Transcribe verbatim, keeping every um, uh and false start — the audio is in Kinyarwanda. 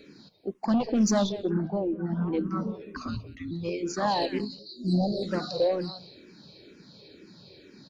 uko niko nzavuga umugongo wa Nebukadinezari umwami w'i Babuloni